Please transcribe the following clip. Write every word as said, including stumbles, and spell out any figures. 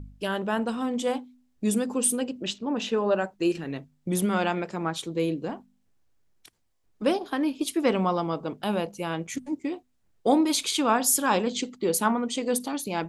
Yani ben daha önce yüzme kursuna gitmiştim ama şey olarak değil, hani yüzme öğrenmek amaçlı değildi. Ve hani hiçbir verim alamadım. Evet yani çünkü on beş kişi var sırayla çık diyor. Sen bana bir şey göstersin yani